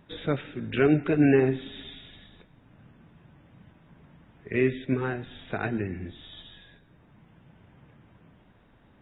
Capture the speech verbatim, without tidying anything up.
of drunkenness is my silence.